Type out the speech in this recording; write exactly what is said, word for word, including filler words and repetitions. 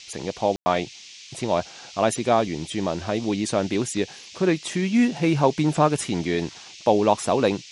成嘅破壞。此外，阿拉斯加原住民喺會議上表示，佢哋處於氣候變化嘅前沿，部落首領